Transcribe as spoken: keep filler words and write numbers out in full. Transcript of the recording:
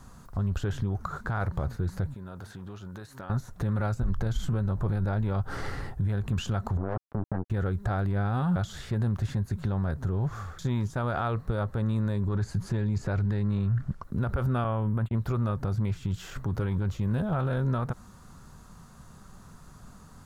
Oni przeszli łuk Karpat, to jest taki no, dosyć duży dystans. Tym razem też będą opowiadali o wielkim szlaku Giro Italia, aż siedem tysięcy kilometrów, czyli całe Alpy, Apeniny, góry Sycylii, Sardynii. Na pewno będzie im trudno to zmieścić w półtorej godziny, ale no